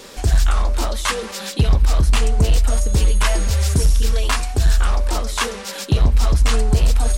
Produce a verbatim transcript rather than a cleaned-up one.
I don't post you, you don't post me, we ain't supposed to be together. Sneaky link, I don't post you, you don't post me, we ain't supposed to